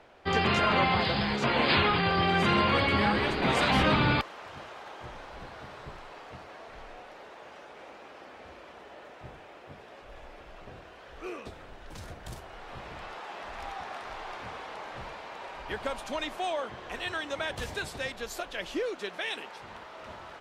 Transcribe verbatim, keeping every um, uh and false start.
Here comes twenty-four, and entering the match at this stage is such a huge advantage.